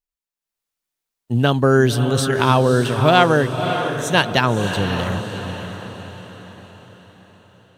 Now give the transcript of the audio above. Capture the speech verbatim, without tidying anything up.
numbers and listener hours or however. It's not downloads over there.